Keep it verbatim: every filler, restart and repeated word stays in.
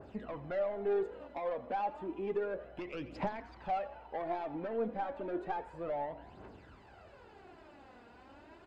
of Marylanders are about to either get a tax cut or have no impact on their taxes at all.